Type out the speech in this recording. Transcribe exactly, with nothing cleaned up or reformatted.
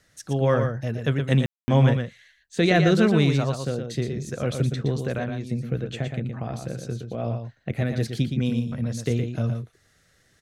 score at every, any moment. So yeah, so yeah those, those are ways also to, or some tools that I'm using for the check-in process as well. I kind of just keep me in a state of